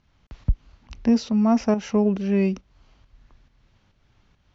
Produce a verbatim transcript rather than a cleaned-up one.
ты с ума сошел джей